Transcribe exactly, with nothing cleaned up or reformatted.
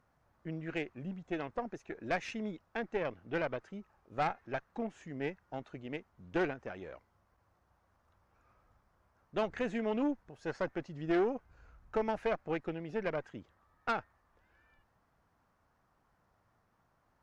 une durée limitée dans le temps, parce que la chimie interne de la batterie va la consumer, entre guillemets, de l'intérieur. Donc, résumons-nous, pour cette petite vidéo, comment faire pour économiser de la batterie. un.